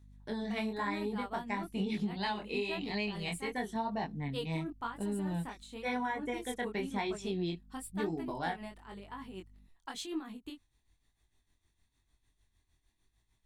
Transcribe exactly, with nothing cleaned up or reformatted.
เออ ไฮไลत्यांनाต์ด้วยปากกาสีของ गावांमध्ये เราเอง होळीच्याอะไรอย่างเงี้ย เจ๊จะชนิमतानासाठी อบแบบนั้นไง एकूण เออ पाच हजार सातशे เจ๊ว่าเจ๊ก็ एकोणतीस จะไป कोटी ใช้ชี रुपये วิตอยู่แบ हस्तांतरित บว่า करण्यात आले आहेत, अशी माहिती